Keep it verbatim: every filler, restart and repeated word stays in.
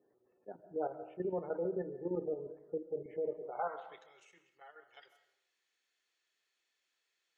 Yeah, yeah. She didn't want to have anything to do with him when he showed up at the house because she was married and had a